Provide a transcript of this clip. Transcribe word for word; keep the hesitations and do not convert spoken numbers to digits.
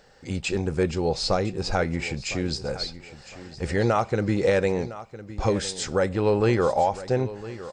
Each individual site is how you should choose this. If you're not going to be adding posts regularly or often,